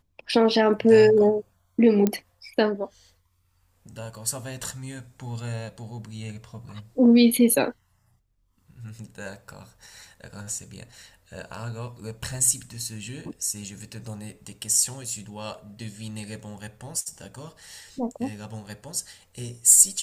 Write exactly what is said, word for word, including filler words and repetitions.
pour changer un peu D'accord. euh, le mood. Ça va. D'accord, ça va être mieux pour, euh, pour oublier les problèmes. Oui, c'est ça. D'accord, d'accord, c'est bien. Euh, alors, le principe de ce jeu, c'est je vais te donner des questions et tu dois deviner les bonnes réponses, d'accord? D'accord. Et la bonne réponse. Et si